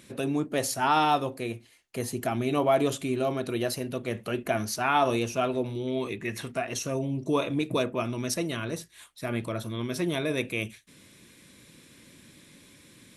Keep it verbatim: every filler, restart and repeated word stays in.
estoy muy pesado, que, que si camino varios kilómetros ya siento que estoy cansado y eso es algo muy, que eso, está- eso es un, cue- mi cuerpo dándome señales, o sea, mi corazón dándome señales de que